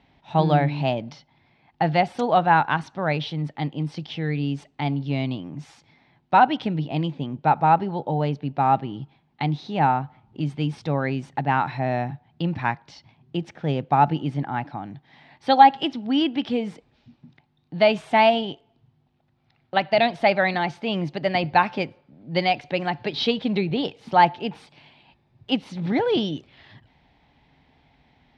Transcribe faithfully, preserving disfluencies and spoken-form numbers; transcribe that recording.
hollow mm. head, a vessel of our aspirations and insecurities and yearnings. Barbie can be anything, but Barbie will always be Barbie. And here is these stories about her impact. It's clear Barbie is an icon. So, like, it's weird because they say, like, they don't say very nice things, but then they back it the next being like, but she can do this. Like, it's, it's really...